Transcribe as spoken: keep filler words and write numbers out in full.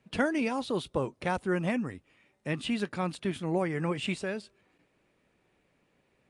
attorney also spoke, Catherine Henry, and she's a constitutional lawyer. You know what she says?